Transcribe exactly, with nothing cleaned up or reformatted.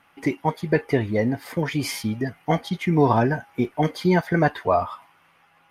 Propriétés antibactériennes, fongicides, antitumorales et anti-inflammatoires.